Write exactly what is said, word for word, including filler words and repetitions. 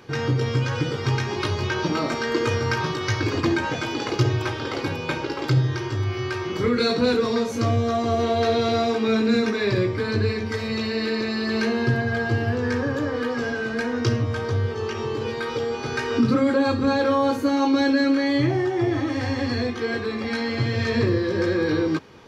दृढ़ भरोसा मन में करके दृढ़ भरोसा मन में करके